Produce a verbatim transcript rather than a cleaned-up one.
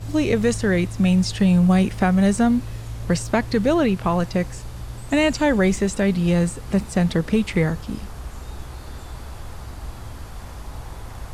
fully eviscerates mainstream white feminism, respectability politics, and anti-racist ideas that center patriarchy.